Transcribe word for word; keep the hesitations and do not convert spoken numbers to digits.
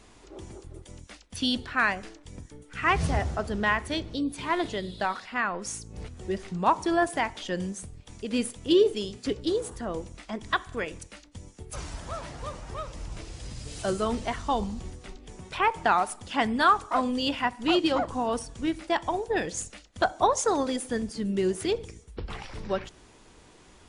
T-Pie has an automatic intelligent doghouse. With modular sections, it is easy to install and upgrade. Alone at home, pet dogs can not only have video calls with their owners, but also listen to music, watch